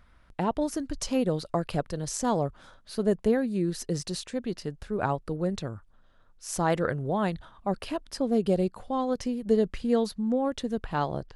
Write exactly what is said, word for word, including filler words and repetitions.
Apples and potatoes are kept in a cellar so that their use is distributed throughout the winter. Cider and wine are kept till they get a quality that appeals more to the palate.